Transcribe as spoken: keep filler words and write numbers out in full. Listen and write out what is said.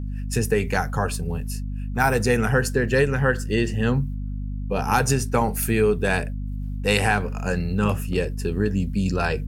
since they got Carson Wentz. Now that Jalen Hurts there, Jalen Hurts is him, but I just don't feel that they have enough yet to really be like